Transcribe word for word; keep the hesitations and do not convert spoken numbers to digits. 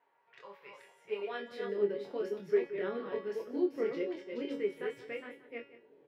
They want to know the cost breakdown of a school project which they suspect